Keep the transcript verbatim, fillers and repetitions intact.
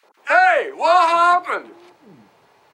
Hey, what happened?